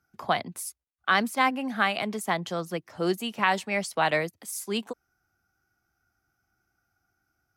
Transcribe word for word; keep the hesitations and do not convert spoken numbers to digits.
Quince. I'm snagging high-end essentials like cozy cashmere sweaters, sleek